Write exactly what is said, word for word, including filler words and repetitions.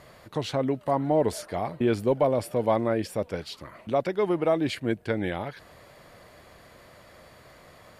Koszalupa morska jest dobalastowana i stateczna. Dlatego wybraliśmy ten jacht.